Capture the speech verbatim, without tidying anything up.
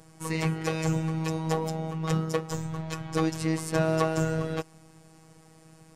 से करूं मां तुझ सा